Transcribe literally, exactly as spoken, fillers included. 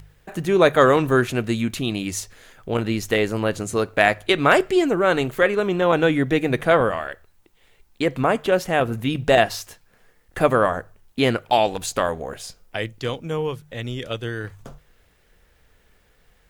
have to do like our own version of the Utinis one of these days on Legends Look Back. It might be in the running. Freddie, let me know. I know you're big into cover art. It might just have the best cover art in all of Star Wars. I don't know of any other